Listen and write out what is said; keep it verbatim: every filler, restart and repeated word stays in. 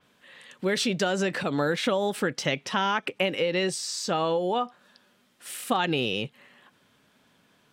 where she does a commercial for TikTok, and it is so funny.